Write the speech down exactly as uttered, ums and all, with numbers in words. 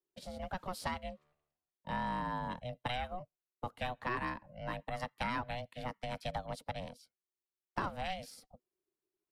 Vocês nunca conseguem uh, emprego porque o cara na empresa quer alguém que já tenha tido alguma experiência. Talvez